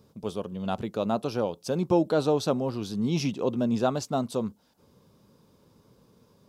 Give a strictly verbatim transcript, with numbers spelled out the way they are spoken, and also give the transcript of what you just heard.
Upozorňujem napríklad na to, že o ceny poukazov sa môžu znížiť odmeny zamestnancom.